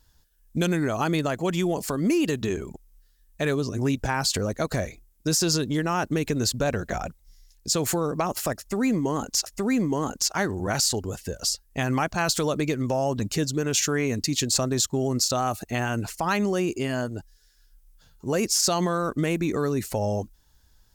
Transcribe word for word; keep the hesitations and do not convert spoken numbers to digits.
No, no, no, no. I mean, like, what do you want for me to do? And it was like lead pastor, like, okay, this isn't, you're not making this better, God. So for about like three months, three months, I wrestled with this. And my pastor let me get involved in kids ministry and teaching Sunday school and stuff. And finally in late summer, maybe early fall,